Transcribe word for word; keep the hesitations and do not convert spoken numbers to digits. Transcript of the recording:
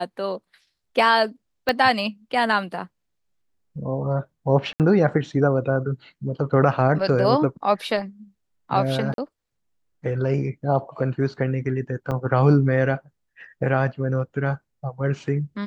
तो क्या, पता नहीं क्या नाम था। और ऑप्शन दूं या फिर सीधा बता दूं? मतलब थोड़ा हार्ड वो तो है दो मतलब। ऑप्शन, ऑप्शन दो। पहला ही आपको कंफ्यूज करने के लिए देता हूँ। राहुल मेहरा, राज मल्होत्रा, अमर सिंह,